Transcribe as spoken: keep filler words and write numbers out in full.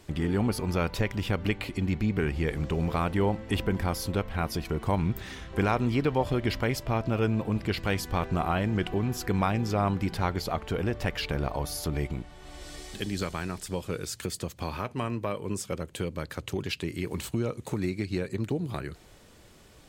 Evangelium ist unser täglicher Blick in die Bibel hier im Domradio. Ich bin Carsten Döpp, herzlich willkommen. Wir laden jede Woche Gesprächspartnerinnen und Gesprächspartner ein, mit uns gemeinsam die tagesaktuelle Textstelle auszulegen. In dieser Weihnachtswoche ist Christoph Paul Hartmann bei uns, Redakteur bei katholisch punkt de und früher Kollege hier im Domradio.